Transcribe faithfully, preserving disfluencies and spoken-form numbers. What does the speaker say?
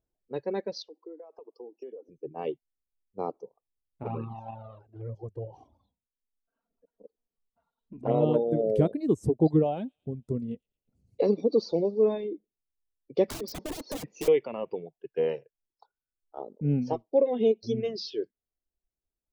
なかなか食が多分東京よりは全然ないなとは思います。ああ、なるほど。ああ、でも逆に言うとそこぐらい本当に。いや、でも本当そのぐらい、逆にそこがすごい強いかなと思ってて、あの、うん、札幌の平均年収っ